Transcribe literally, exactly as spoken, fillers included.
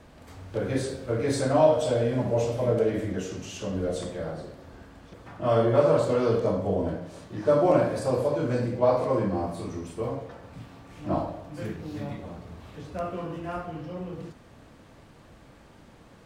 Perché, perché se no, cioè, io non posso fare verifiche su ci sono diversi casi. No, è arrivata la storia del tampone. Il tampone è stato fatto il ventiquattro di marzo, giusto? No. Sì, ventiquattro. È stato ordinato il giorno di